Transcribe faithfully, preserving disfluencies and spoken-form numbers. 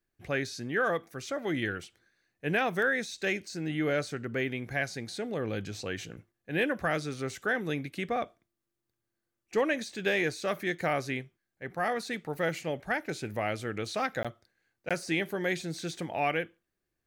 place in Europe for several years, and now various states in the U S are debating passing similar legislation, and enterprises are scrambling to keep up. Joining us today is Safia Kazi, a privacy professional practice advisor at Osaka. That's the Information System Audit